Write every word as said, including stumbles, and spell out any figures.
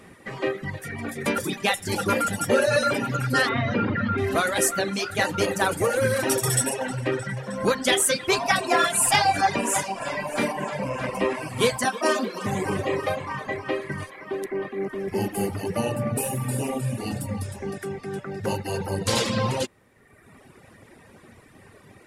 We got to go to work, man, for us to make a better world. Would just say pick up yourselves, get up and move.